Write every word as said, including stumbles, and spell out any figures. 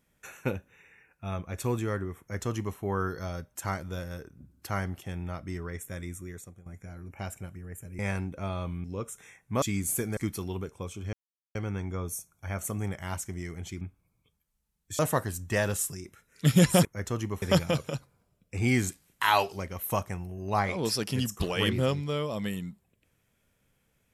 um, I told you already. I told you before. Uh, time the time cannot be erased that easily, or something like that, or the past cannot be erased that easily. And um, looks. She's sitting there, scoots a little bit closer to him, and then goes, "I have something to ask of you." And she, motherfucker's dead asleep. I told you before. Getting up, and he's out like a fucking light. I was like, can it's you blame crazy. him though? I mean.